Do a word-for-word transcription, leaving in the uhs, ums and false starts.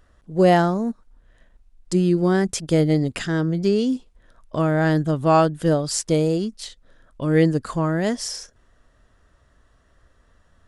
Well, do you want to get in a comedy, or on the vaudeville stage, or in the chorus?